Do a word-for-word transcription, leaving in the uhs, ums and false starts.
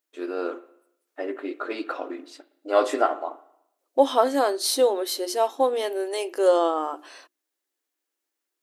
觉得还是可以可以考虑一下。你要去哪儿吗？我好想去我们学校后面的那个